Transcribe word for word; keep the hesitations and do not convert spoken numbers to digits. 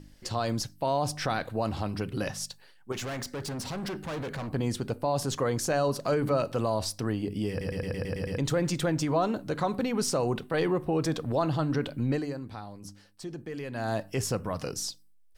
Times Fast Track one hundred list, which ranks Britain's one hundred private companies with the fastest growing sales over the last three years. In twenty twenty-one, the company was sold for a reported one hundred million pounds to the billionaire Issa Brothers.